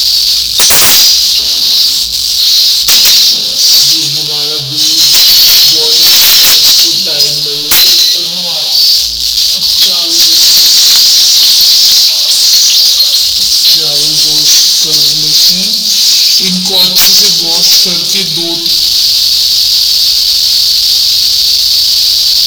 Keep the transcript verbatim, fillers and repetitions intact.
हमारा दूध बॉईल काफी टाइम लगेगा तो हम चावल चावल को कर लेते हैं। इनको अच्छे से वॉश करके दो